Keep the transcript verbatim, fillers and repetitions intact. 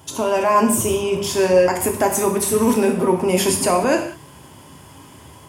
tolerancji czy akceptacji wobec różnych grup mniejszościowych.